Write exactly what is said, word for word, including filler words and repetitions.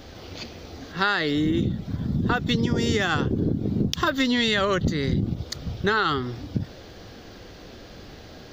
Hi, Happy New Year. Happy New Year wote. Naam.